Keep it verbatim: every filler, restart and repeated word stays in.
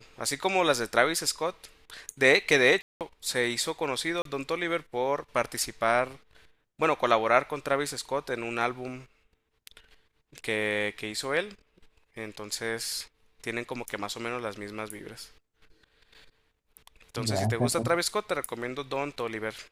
así como las de Travis Scott, de que de hecho se hizo conocido Don Toliver por participar, bueno, colaborar con Travis Scott en un álbum que, que hizo él. Entonces tienen como que más o menos las mismas vibras. Entonces, si Ya, te gusta perfecto. Travis Scott, te recomiendo Don Toliver.